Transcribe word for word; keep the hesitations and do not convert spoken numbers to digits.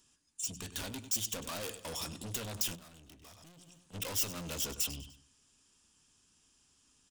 Sie beteiligt sich dabei auch an internationalen Debatten und Auseinandersetzungen.